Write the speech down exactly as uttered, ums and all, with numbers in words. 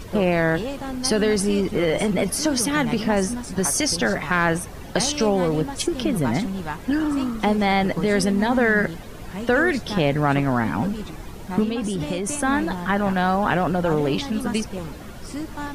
hair. So there's these, uh, and it's so sad because the sister has a stroller with two kids in it, and then there's another third kid running around who may be his son. I don't know. I don't know the relations of these people.